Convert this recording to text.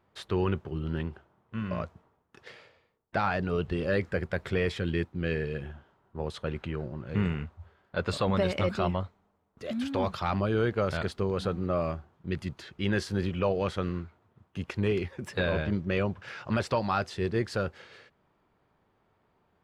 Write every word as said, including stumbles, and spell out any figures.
stående brydning. Mm. Og der er noget der, ikke? Der, der clasher lidt med vores religion. Ikke? Mm. Ja, der står man næsten og krammer. Ja, du står og krammer jo, ikke? Og skal ja. stå og sådan og med dit ene side af dit lår og sådan give knæ til ja. op i maven. Og man står meget tæt, ikke? Så